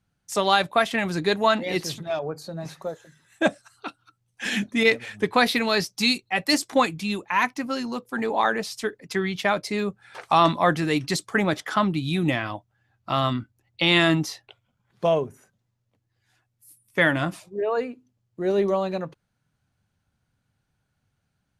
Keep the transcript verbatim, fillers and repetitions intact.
It's a live question. It was a good one. It's no. What's the next question? the The question was: Do you, at this point, do you actively look for new artists to to reach out to, um, or do they just pretty much come to you now? Um, and both. Fair enough. Really, really, we're only going to